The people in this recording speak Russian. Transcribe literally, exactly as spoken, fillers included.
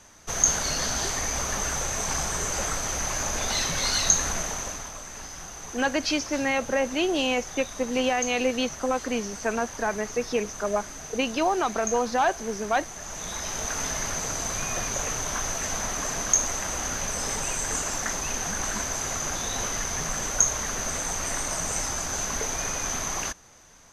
Многочисленные проявления и аспекты влияния ливийского кризиса на страны Сахельского региона продолжают вызывать